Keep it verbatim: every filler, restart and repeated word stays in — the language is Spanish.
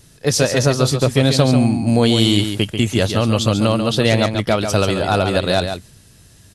Esa, esas, esas dos situaciones son muy ficticias, ¿no? No, son, no, no serían aplicables a la vida, a la vida real.